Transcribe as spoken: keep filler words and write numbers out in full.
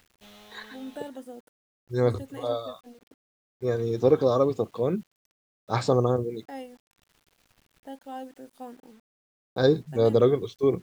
بمنتهى البساطة. زي ما مش كنت هتلاقي شخصيات بقى، تانية. يعني طارق العربي طرقان احسن من عامر منيب. أيوة، طارق العربي طرقان اه. أي ده ده أكيد. راجل أسطورة.